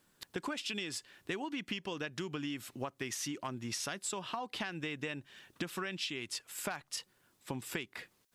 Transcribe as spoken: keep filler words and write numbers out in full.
The question is, there will be people that do believe what they see on these sites, so how can they then differentiate fact from fake?